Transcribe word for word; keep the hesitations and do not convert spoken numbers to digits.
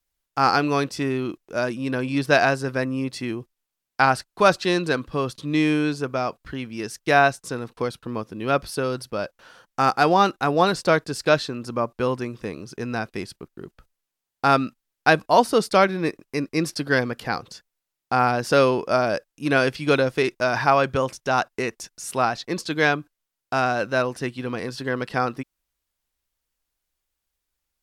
uh, I'm going to, uh, you know, use that as a venue to ask questions and post news about previous guests and, of course, promote the new episodes. But uh, I want I want to start discussions about building things in that Facebook group. Um, I've also started an, an Instagram account. Uh, so, uh, you know, if you go to fa- uh, howibuilt.it slash Instagram, uh, that'll take you to my Instagram account. The